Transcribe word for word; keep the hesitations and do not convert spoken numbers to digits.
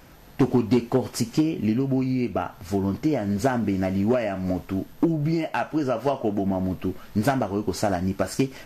toko décortiquer les loboye ba volonté ya nzambe na liwa ya moto ou bien après avoir koboma moto nzamba ko sala ni parce que